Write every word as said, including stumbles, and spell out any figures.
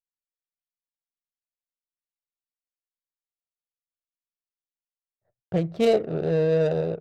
Peki, eee